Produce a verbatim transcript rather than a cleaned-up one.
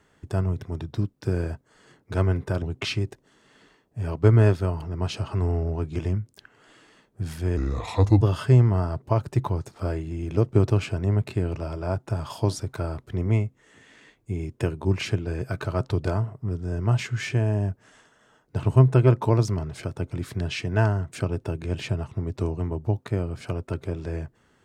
איתנו התמודדות גם מנטל רגשית, הרבה מעבר למה שאנחנו רגילים. ואחת הדרכים, הפרקטיקות והיעילות ביותר שאני מכיר להעלאת החוזק הפנימי, היא תרגול של הכרת תודה, וזה משהו שאנחנו יכולים לתרגל כל הזמן. אפשר לתרגל לפני השינה, אפשר לתרגל שאנחנו מתעוררים בבוקר, אפשר לתרגל